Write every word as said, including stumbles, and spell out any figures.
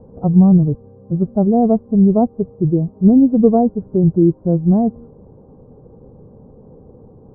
обманывать, заставляя вас сомневаться в себе, но не забывайте, что интуиция знает,